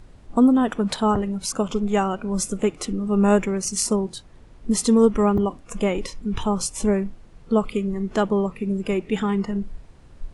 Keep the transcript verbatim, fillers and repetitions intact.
On the night when Tarling of Scotland Yard was the victim of a murderous assault, Mister Milburgh unlocked the gate and passed through, locking and double-locking the gate behind him.